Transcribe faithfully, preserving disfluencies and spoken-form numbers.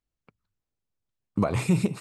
Vale.